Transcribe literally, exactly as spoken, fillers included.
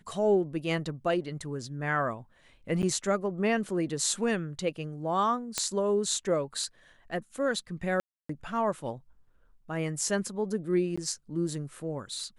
Cold began to bite into his marrow, and he struggled manfully to swim, taking long, slow strokes, at first comparatively powerful, by insensible degrees losing force.